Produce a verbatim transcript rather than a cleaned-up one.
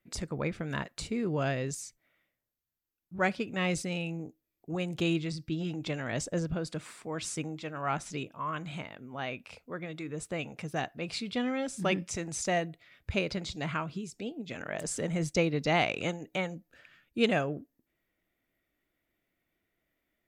took away from that too was recognizing when Gage is being generous as opposed to forcing generosity on him. Like, we're going to do this thing because that makes you generous. Mm-hmm. Like, to instead pay attention to how he's being generous in his day to day. And, and, you know,